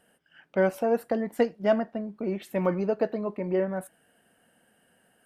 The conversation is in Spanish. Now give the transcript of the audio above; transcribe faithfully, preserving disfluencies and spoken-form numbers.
Pero sabes que, Alexei, ya me tengo que ir. Se me olvidó que tengo que enviar unas